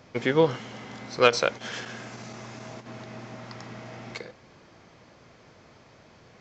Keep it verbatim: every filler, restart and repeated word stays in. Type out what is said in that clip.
people. So that's it.